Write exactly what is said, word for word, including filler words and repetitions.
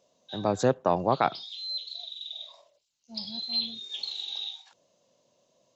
Em bao xếp toàn quốc ạ.